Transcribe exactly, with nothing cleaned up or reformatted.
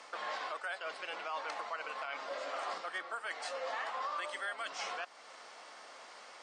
Okay. So it's been in development for quite a bit of time. Okay, perfect. Thank you very much.